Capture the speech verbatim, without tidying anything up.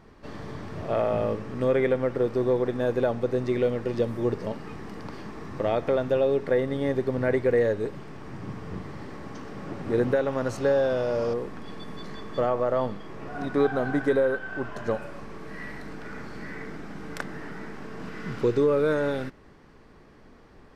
നൂറ് കിലോമീറ്റർ தூக்கக்கூடிய நேரத்தில் ஐம்பத்தஞ்சு கிலோமீட்டர் ஜம்ப் கொடுத்தோம். ப்ராக்கள் அந்த அளவு ட்ரைனிங்கே இதுக்கு முன்னாடி கிடையாது. இருந்தாலும் மனசில் ப்ரா வரோம் இது ஒரு நம்பிக்கையில் விட்டுட்டோம். பொதுவாக